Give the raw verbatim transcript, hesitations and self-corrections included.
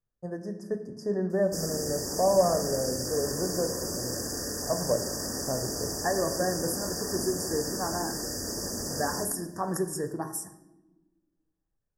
إذا جيت تفك تشيل البيض من الطاوة الزبدة أفضل هذا الشيء. أيوه فاهم، بس أنا بشوف زيت الزيتون أنا بحس طعم زيت الزيتون أحسن.